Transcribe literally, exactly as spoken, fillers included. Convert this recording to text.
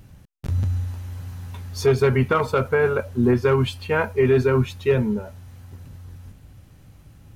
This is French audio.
Ses habitants s'appellent les Aoustiens et les Aoustiennes.